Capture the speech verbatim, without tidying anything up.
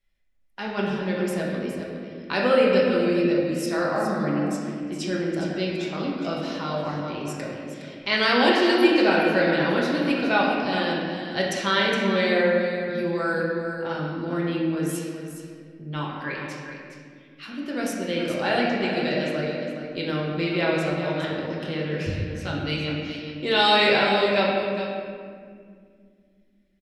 I one hundred percent believe it. I believe that the way that we start our mornings determines a big chunk of how our days go. And I want you to think about it for a minute. I want you to think about um, a time where your um, morning was not great. How did the rest of the day go? I like to think of it as like, you know, maybe I was up all night with a kid or something, and you know, I, I woke up